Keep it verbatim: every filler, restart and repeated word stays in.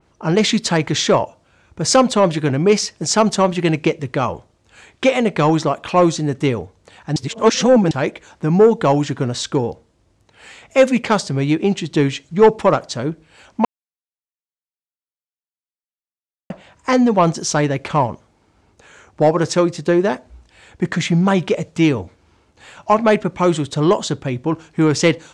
unless you take a shot. But sometimes you're going to miss and sometimes you're going to get the goal. Getting a goal is like closing the deal. And the more you take, the more goals you're going to score. Every customer you introduce your product to, and the ones that say they can't. Why would I tell you to do that? Because you may get a deal. I've made proposals to lots of people who have said,